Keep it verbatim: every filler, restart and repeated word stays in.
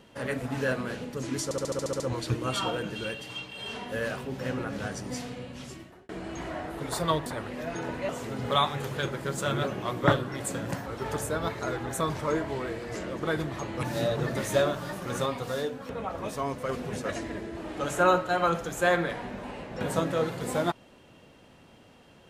حاجات جديده الطب لسه ما وصلهاش لغايه دلوقتي. اخوك ايمن عبد العزيز. كل سنه وانت سامح. كل عام وانت بخير دكتور سامح، عقبال مية سنه. دكتور سامح كل سنه وانت طيب وربنا يديم محبتك. دكتور سامح كل سنه وانت طيب. كل سنه وانت طيب دكتور سامح. كل سنه وانت طيب يا دكتور سامح. كل سنه وانت طيب يا دكتور سامح.